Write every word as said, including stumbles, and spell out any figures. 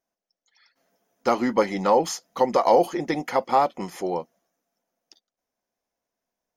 Darüber hinaus kommt er auch in den Karpaten vor.